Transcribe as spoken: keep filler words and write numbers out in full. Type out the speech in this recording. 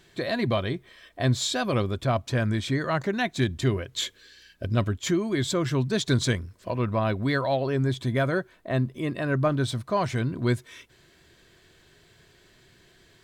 to anybody, and seven of the top ten this year are connected to it. At number two is Social Distancing, followed by We're All in This Together and In an Abundance of Caution with